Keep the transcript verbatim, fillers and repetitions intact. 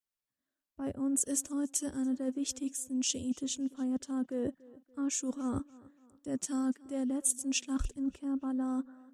Bei uns ist heute einer der wichtigsten schiitischen Feiertage Aschura, der Tag der letzten Schlacht in Kerbala,